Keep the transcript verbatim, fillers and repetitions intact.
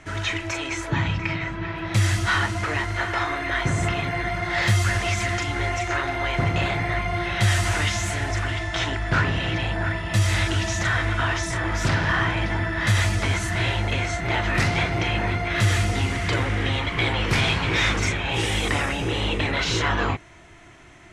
What you taste like, hot breath upon my skin. Release your demons from within. Fresh sins we keep creating. Each time our souls collide. This pain is never ending. You don't mean anything to me. Bury me in a shallow